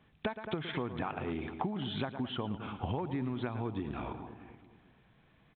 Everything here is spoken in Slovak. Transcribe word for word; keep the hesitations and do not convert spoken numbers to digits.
Tak to šlo ďalej, kus za kusom, hodinu za hodinou.